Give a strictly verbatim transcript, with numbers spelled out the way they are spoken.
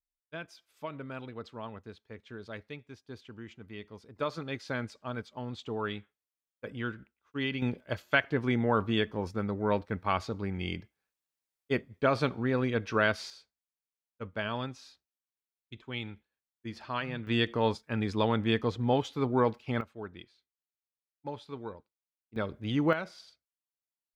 That's fundamentally what's wrong with this picture is I think this distribution of vehicles, it doesn't make sense on its own story that you're creating effectively more vehicles than the world can possibly need. It doesn't really address the balance between these high-end vehicles and these low-end vehicles. Most of the world can't afford these. Most of the world. You know, the U S,